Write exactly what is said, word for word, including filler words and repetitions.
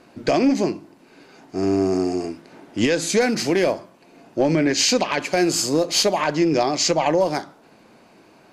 登封，嗯，也选出了我们的十大全师、十八金刚、十八罗汉。